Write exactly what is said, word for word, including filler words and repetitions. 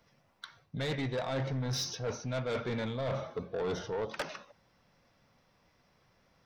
Maybe the alchemist has never been in love, the boy thought.